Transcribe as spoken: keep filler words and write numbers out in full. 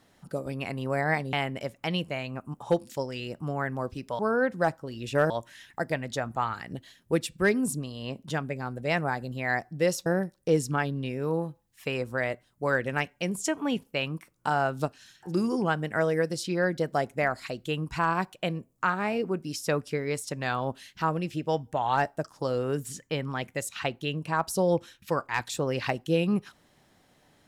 going anywhere. And if anything, hopefully more and more people, word rec leisure, are going to jump on, which brings me jumping on the bandwagon here. This is my new favorite word. And I instantly think of Lululemon earlier this year did like their hiking pack. And I would be so curious to know how many people bought the clothes in like this hiking capsule for actually hiking.